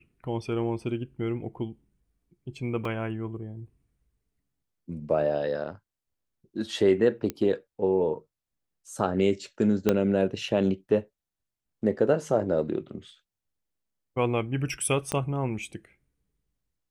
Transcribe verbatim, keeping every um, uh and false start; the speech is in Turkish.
Konsere monsere gitmiyorum. Okul içinde bayağı iyi olur yani. Bayağı ya. Şeyde peki o sahneye çıktığınız dönemlerde şenlikte ne kadar sahne alıyordunuz? Valla bir buçuk saat sahne almıştık.